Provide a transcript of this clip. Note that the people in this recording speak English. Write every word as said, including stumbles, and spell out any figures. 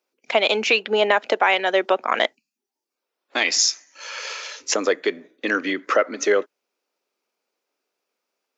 kind of intrigued me enough to buy another book on it. Nice. Sounds like good interview prep material.